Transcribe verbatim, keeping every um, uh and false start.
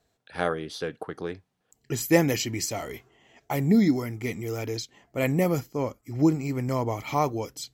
Harry said quickly. It's them that should be sorry. I knew you weren't getting your letters, but I never thought you wouldn't even know about Hogwarts.